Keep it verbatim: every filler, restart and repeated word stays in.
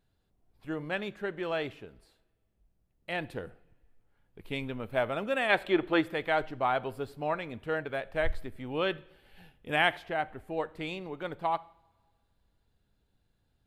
through many tribulations, enter the kingdom of heaven. I'm going to ask you to please take out your Bibles this morning and turn to that text, if you would, in Acts chapter fourteen. We're going to talk